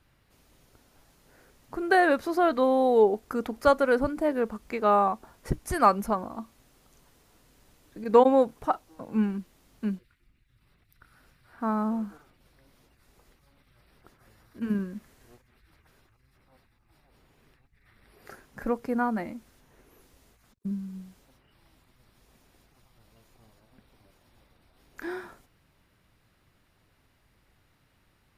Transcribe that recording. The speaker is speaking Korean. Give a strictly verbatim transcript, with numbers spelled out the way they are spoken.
근데 웹소설도 그 독자들의 선택을 받기가 쉽진 않잖아. 이게 너무 파, 음, 음, 아, 음, 그렇긴 하네. 음,